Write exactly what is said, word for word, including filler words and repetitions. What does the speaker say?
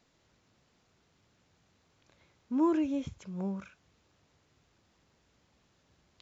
мур есть мур